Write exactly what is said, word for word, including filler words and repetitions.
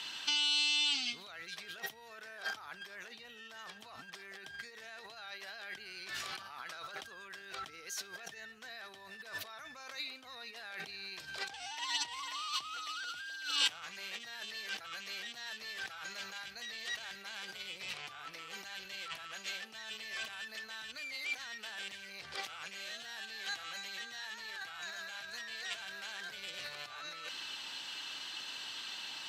வழியில போற ஆண்களை எல்லாம் வம்பிழுக்கிற வாயாடி ஆணவத்தோடு பேசுவதென்ன உங்க பரம்பரை நோயாடி நானே நானே தனனே நானே தான நானே தானே நானே நானே தனனே நானே தான நானே தானே நானே நானே தனனே நானே தான நானே தானே